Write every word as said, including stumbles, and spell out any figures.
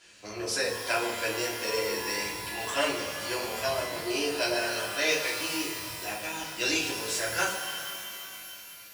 pues no sé, estamos pendientes de, de mojando. Yo mojaba con mi hija la, la reja aquí, la acá. Yo dije, por si acaso,